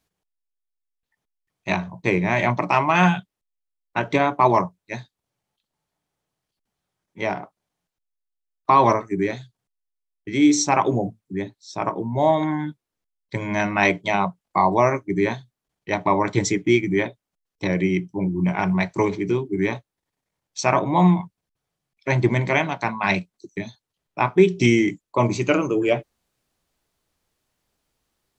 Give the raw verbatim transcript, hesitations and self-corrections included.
Ya, oke okay, ya. Yang pertama ada power ya. Ya, power gitu ya. Jadi secara umum gitu ya. Secara umum dengan naiknya power gitu ya. Ya power density gitu ya. Dari penggunaan microwave itu gitu ya. Secara umum rendemen kalian akan naik gitu ya. Tapi di kondisi tertentu ya.